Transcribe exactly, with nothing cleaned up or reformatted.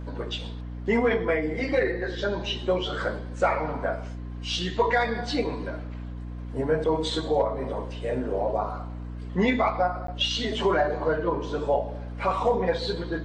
不清，因为每一个人的身体都是很脏的，洗不干净的。你们都吃过那种田螺吧？你把它吸出来这块肉之后，它后面是不是